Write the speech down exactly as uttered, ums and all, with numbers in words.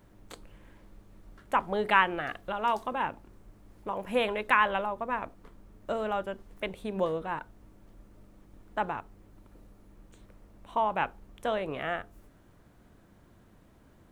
จับมือกันอะแล้วเราก็แบบร้องเพลงด้วยกันแล้วเราก็แบบเออเราจะเป็นทีมเวิร์กอะแต่แบบพอแบบเจออย่างเงี้ย